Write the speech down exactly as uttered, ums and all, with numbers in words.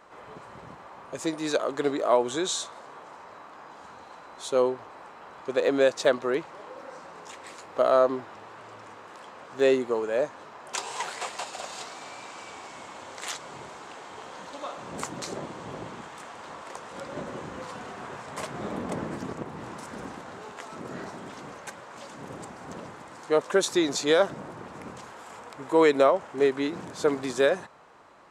I think these are going to be houses. So, but they're in there temporary. But um, there you go there. You have Christine's here. You go in now, maybe somebody's there.